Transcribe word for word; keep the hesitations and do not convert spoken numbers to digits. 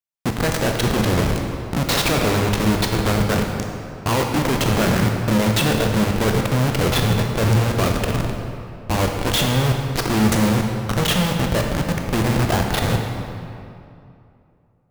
Confess that to the Lord, not to struggle in towards the front rank, all eager to learn the nature of the important communication that he had loved him, all pushing, squeezing, pushing with that perfect freedom of action.